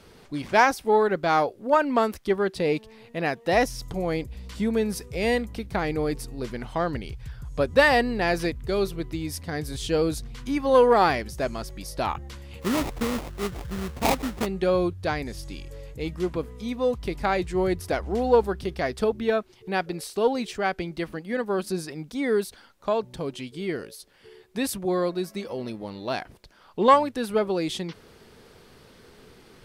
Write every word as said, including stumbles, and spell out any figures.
We fast forward about one month, give or take, and at this point, humans and Kikainoids live in harmony. But then, as it goes with these kinds of shows, evil arrives that must be stopped. In this case, it's the Takikendo Dynasty, a group of evil Kikai droids that rule over Kikaitopia and have been slowly trapping different universes in gears called Toji Gears. This world is the only one left. Along with this revelation